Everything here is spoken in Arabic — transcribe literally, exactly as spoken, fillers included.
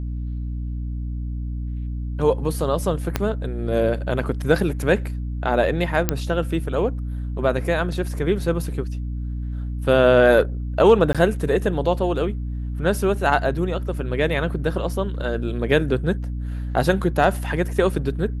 هو بص، انا اصلا الفكره ان انا كنت داخل التراك على اني حابب اشتغل فيه في الاول، وبعد كده اعمل شيفت كارير سايبر سكيورتي. فاول ما دخلت لقيت الموضوع طول قوي، في نفس الوقت عقدوني اكتر في المجال. يعني انا كنت داخل اصلا المجال دوت نت عشان كنت عارف حاجات كتير قوي في الدوت نت،